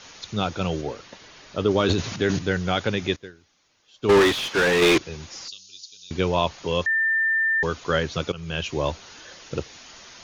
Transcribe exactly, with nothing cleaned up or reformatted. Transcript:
it's not going to work. Otherwise, it's, they're they're not going to get their story straight, and somebody's going to go off book, work right. It's not going to mesh well. But if